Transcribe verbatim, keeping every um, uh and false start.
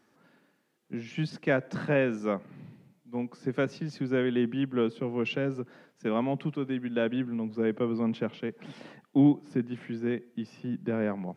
jusqu'à treize. Donc c'est facile si vous avez les Bibles sur vos chaises, c'est vraiment tout au début de la Bible, donc vous n'avez pas besoin de chercher, ou c'est diffusé ici derrière moi.